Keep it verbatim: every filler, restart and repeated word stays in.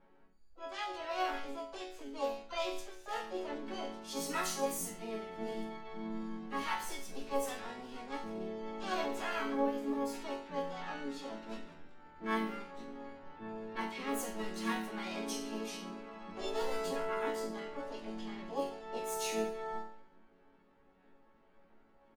The danger area is a bit severe, but it's for Sophie's own good. She's much less severe than me. Perhaps it's because I'm only her nephew. Parents are always more strict with their own children. I'm not. My parents have no time for my education. We know that you aren't, and I will take good care of you. It's true.